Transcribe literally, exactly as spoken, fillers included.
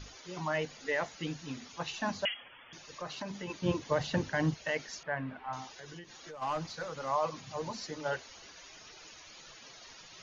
yeah, my way of thinking, question, question thinking, question context, and uh, ability to answer, they're all almost similar.